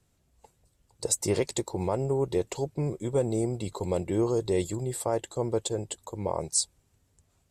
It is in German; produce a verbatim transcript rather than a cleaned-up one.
Das direkte Kommando der Truppen übernehmen die Kommandeure der Unified Combatant Commands.